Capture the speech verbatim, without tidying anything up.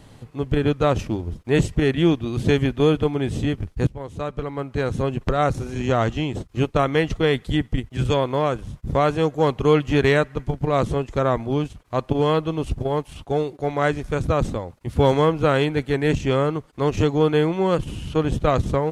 no período das chuvas. Neste período, os servidores do município responsáveis pela manutenção de praças e jardins, juntamente com a equipe de zoonoses, fazem o controle direto da população de caramujos, atuando nos pontos com, com mais infestação. Informamos ainda que neste ano não chegou nenhuma solicitação